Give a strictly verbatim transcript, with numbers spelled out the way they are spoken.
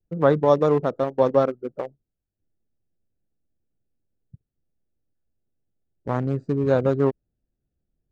भाई बहुत बार उठाता हूँ, बहुत बार रख देता हूँ। पानी से भी ज्यादा जो